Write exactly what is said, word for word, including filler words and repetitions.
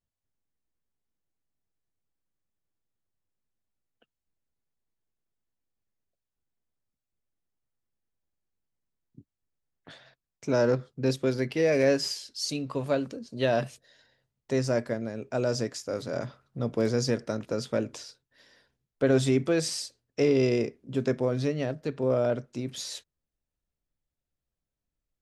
Claro, después de que hagas cinco faltas, ya te sacan al- a la sexta, o sea, no puedes hacer tantas faltas. Pero sí, pues eh, yo te puedo enseñar, te puedo dar tips.